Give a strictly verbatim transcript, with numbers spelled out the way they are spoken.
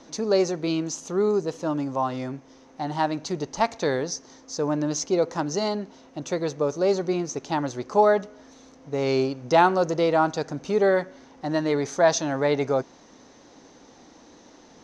two laser beams through the filming volume and having two detectors. So when the mosquito comes in and triggers both laser beams, the cameras record, they download the data onto a computer, and then they refresh and are ready to go.